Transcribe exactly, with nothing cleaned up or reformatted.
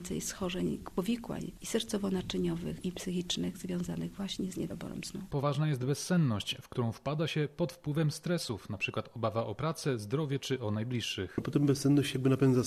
schorzeń powikłań i sercowo-naczyniowych, i psychicznych związanych właśnie z niedoborem snu. Poważna jest bezsenność, w którą wpada się pod wpływem stresów, na przykład obawa o pracę, zdrowie czy o najbliższych. Potem bezsenność jakby napędza